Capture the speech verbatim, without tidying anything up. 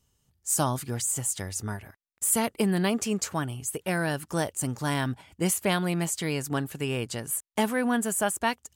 Solve your sister's murder. Set in the nineteen twenties, the era of glitz and glam, this family mystery is one for the ages. Everyone's a suspect